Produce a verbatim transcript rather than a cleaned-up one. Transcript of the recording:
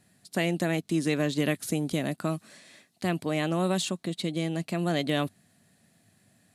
Szerintem egy tíz éves gyerek szintjének a tempóján olvasok, úgyhogy én nekem van egy olyan